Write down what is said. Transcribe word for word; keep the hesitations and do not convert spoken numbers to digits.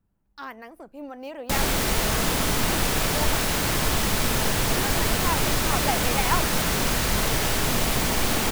อ่านหนังสือพิมพ์วันนี้หรือยังข่าวใหญ่ไปแล้ว